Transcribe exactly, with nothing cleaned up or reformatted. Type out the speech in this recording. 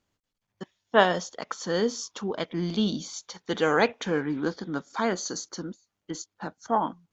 The first access to at least the directory within the file systems is performed.